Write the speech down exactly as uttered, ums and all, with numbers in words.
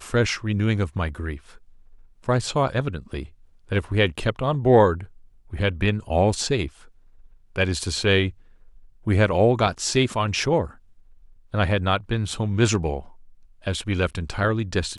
fresh renewing of my grief, for I saw evidently that if we had kept on board, we had been all safe. That is to say, we had all got safe on shore, and I had not been so miserable as to be left entirely destitute